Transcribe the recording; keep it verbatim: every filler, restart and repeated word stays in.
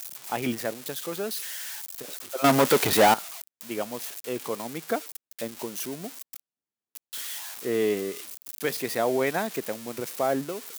agilizar muchas cosas, una moto que sea, digamos, económica en consumo, eh, pues que sea buena, que tenga un buen respaldo